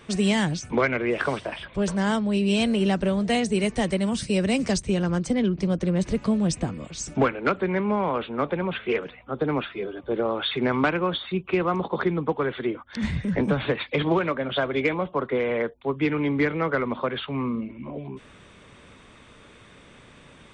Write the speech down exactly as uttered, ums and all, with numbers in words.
Buenos días. Buenos días, ¿cómo estás? Pues nada, muy bien. Y la pregunta es directa. ¿Tenemos fiebre en Castilla-La Mancha en el último trimestre? ¿Cómo estamos? Bueno, no tenemos no tenemos fiebre, no tenemos fiebre, pero sin embargo sí que vamos cogiendo un poco de frío. Entonces, es bueno que nos abriguemos porque pues viene un invierno que a lo mejor es un... un